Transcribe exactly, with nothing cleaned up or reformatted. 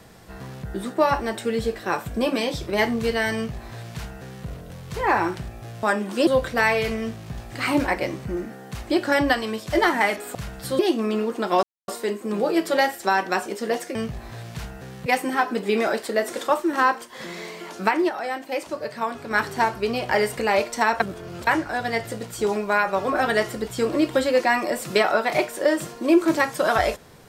super natürliche Kraft. Nämlich werden wir dann ja, von so kleinen Geheimagenten. Wir können dann nämlich innerhalb von wenigen Minuten rausfinden, wo ihr zuletzt wart, was ihr zuletzt gegessen habt, mit wem ihr euch zuletzt getroffen habt, wann ihr euren Facebook-Account gemacht habt, wen ihr alles geliked habt, wann eure letzte Beziehung war, warum eure letzte Beziehung in die Brüche gegangen ist, wer eure Ex ist. Nehmt Kontakt zu eurer Ex.